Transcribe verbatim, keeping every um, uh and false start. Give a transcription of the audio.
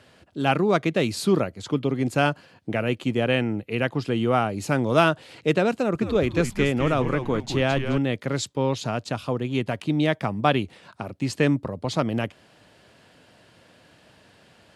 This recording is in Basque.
Larruak eta izurrak eskulturgintza garaikidearen erakusleioa izango da, eta bertan aurkitu daitezke Nora Aurreko Etxea, June Crespo, Sahatxa Jauregi eta Kimia Kanbari, artisten proposamenak.